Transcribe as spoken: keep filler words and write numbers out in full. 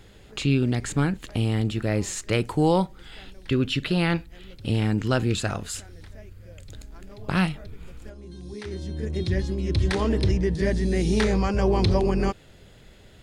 to you next month, and you guys stay cool, do what you can, and love yourselves. Bye. You couldn't judge me if you wanted, leave the judging to him. I know I'm going on.